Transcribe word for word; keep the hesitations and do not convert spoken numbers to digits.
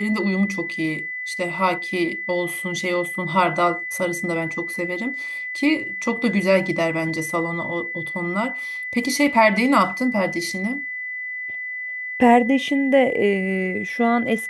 Senin de uyumu çok iyi. İşte haki olsun şey olsun hardal sarısını da ben çok severim. Ki çok da güzel gider bence salona o, o tonlar. Peki şey perdeyi ne yaptın perde işini? Perde işinde eee, şu an eski